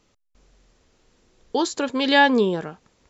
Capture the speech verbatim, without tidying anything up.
остров миллионера